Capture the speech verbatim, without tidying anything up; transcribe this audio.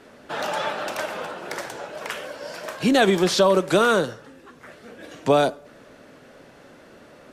He never even showed a gun. But